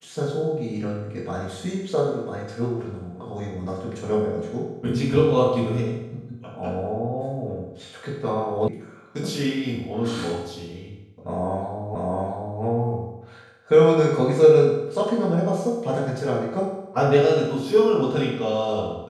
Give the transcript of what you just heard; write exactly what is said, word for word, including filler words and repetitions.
투자 소고기 이런 게 많이 수입산으로 많이 들어오려나 건가? 거기 워낙 좀 저렴해 가지고. 왠지 그럴 것 같기도 해. 어. 진짜 좋겠다. 어 그치. 원없이 먹었지. 아 아. 그러면은 거기서는 서핑 한번 해 봤어? 바다 근처라니까? 아 내가 근데 또 수영을 못 하니까